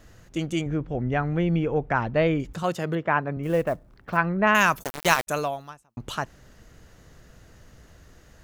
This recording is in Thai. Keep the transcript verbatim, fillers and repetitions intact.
จริงๆคือผมยังไม่มีโอกาสได้เข้าใช้บริการอันนี้เลยแต่ครั้งหน้าผมอยากจะลองมาสัมผัส